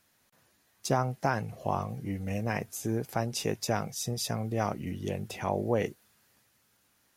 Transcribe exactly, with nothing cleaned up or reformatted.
将蛋黄与美乃滋、番茄酱、辛香料与盐调味